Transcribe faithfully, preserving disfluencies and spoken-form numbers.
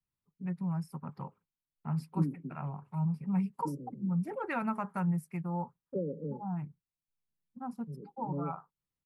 で、友達とかと、あの、引っ越してかうん。らは、あの、まあ、引っ越すのうん。もゼロではなかったんですけど、うん。うん。はい。まあ、そっちの方そうですね。が、